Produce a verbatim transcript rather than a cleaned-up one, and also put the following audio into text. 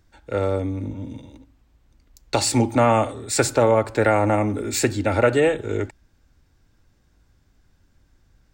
um, ta smutná sestava, která nám sedí na hradě,